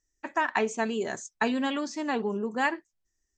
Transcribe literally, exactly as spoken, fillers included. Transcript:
Hay salidas. ¿Hay una luz en algún lugar?